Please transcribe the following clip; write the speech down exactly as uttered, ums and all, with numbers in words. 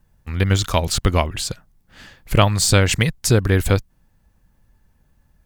musikalsk begavelse. Franz Schmidt blir født